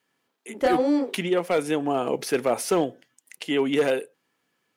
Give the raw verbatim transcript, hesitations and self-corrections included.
Então... Eu queria fazer uma observação que eu ia